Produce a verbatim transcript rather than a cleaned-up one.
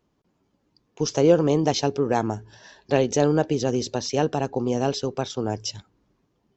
Posteriorment deixà el programa, realitzant un episodi especial per acomiadar el seu personatge.